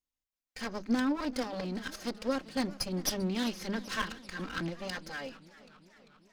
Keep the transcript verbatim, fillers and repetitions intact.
Cafodd naw oedolyn a phedwar plentyn driniaeth yn y parc am anafiadau.